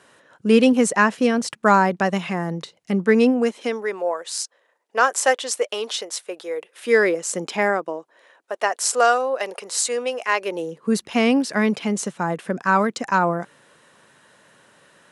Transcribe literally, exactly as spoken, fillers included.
leading his affianced bride by the hand, and bringing with him remorse, not such as the ancients figured, furious and terrible, but that slow and consuming agony whose pangs are intensified from hour to hour.